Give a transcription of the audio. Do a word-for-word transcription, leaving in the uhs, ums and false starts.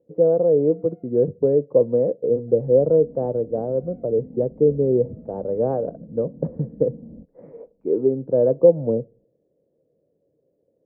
Se va a reír porque yo después de comer, en vez de recargarme, parecía que me descargara, ¿no? Que me entrara como es